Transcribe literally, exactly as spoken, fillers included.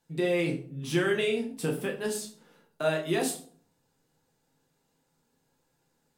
day journey to fitness. Uh, yes,